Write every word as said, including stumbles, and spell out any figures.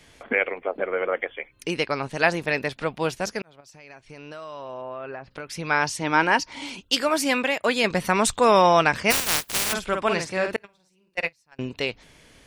Un placer, un placer, de verdad que sí. Y de conocer las diferentes propuestas que nos vas a ir haciendo las próximas semanas. Y como siempre, oye, empezamos con agenda. ¿Qué nos propones? ¿Qué tenemos así interesante?